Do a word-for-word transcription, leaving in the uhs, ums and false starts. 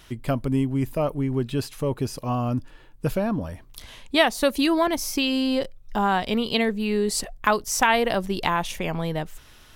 company, we thought we would just focus on the family. Yeah, so if you want to see uh, any interviews outside of the Ashe family that